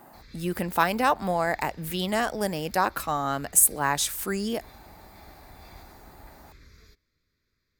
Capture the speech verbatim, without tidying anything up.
You can find out more at vinalene.com slash free